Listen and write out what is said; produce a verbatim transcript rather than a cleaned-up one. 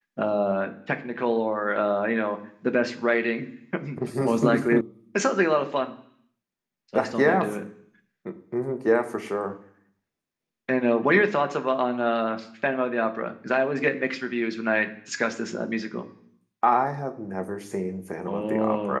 uh, technical or uh, you know the best writing, most likely. It sounds like a lot of fun. So I still yeah, do it. Mm-hmm. Yeah, for sure. And uh, what are your thoughts of, on uh, Phantom of the Opera? Because I always get mixed reviews when I discuss this uh, musical. I have never seen Phantom oh. of the Opera.